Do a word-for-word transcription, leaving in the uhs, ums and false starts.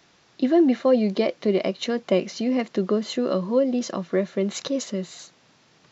Even before you get to the actual text you have to go through a whole list of reference cases